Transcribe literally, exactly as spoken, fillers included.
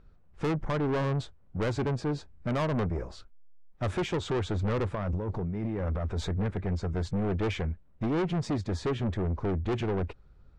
third-party loans, residences, and automobiles. Official sources notified local media about the significance of this new addition, the agency's decision to include digital